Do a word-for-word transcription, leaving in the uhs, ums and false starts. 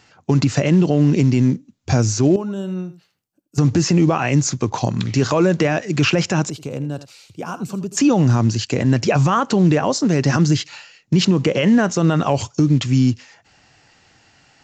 und die Veränderungen in den Personen so ein bisschen übereinzubekommen. Die Rolle der Geschlechter hat sich geändert, die Arten von Beziehungen haben sich geändert, die Erwartungen der Außenwelt haben sich nicht nur geändert, sondern auch irgendwie